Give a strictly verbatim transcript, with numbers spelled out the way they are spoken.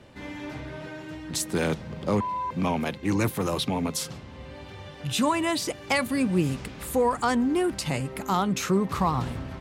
It's the oh moment. You live for those moments. Join us every week for a new take on true crime.